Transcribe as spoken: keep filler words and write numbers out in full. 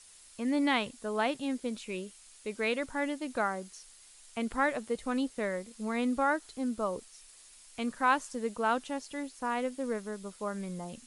In the night, the light infantry, the greater part of the guards, and part of the twenty-third were embarked in boats, and crossed to the Gloucester side of the river before midnight.